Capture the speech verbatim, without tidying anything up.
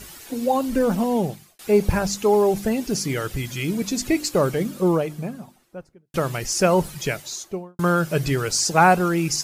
Wanderhome, a pastoral fantasy R P G, which is kickstarting right now. That's going to star myself, Jeff Stormer, Adira Slattery,